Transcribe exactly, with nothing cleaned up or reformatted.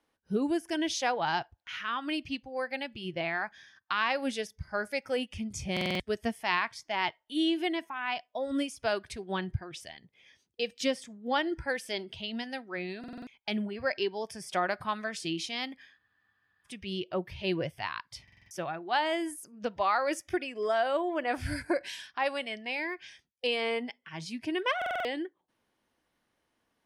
who was going to show up, how many people were going to be there. I was just perfectly content with the fact that even if I only spoke to one person, if just one person came in the room and we were able to start a conversation, to be okay with that. So I was, the bar was pretty low whenever I went in there. And as you can imagine,